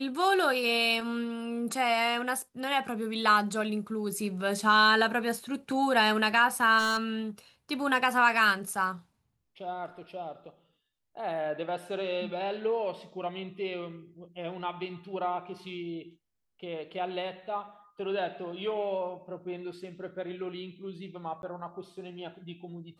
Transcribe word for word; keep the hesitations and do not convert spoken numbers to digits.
il volo e, mm, cioè, è una- non è proprio villaggio all inclusive, c'ha la propria struttura, è una casa, mm, tipo una casa vacanza. Certo, certo. Eh, deve essere bello, sicuramente um, è un'avventura che si che, che alletta. Te l'ho detto, io propendo sempre per il all inclusive, ma per una questione mia di comodità